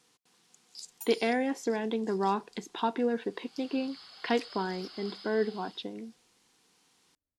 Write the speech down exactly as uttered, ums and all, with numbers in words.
The area surrounding the rock is popular for picnicking, kite flying and bird watching.